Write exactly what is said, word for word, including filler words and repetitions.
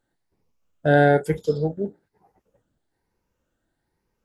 آه فيكتور هوجو.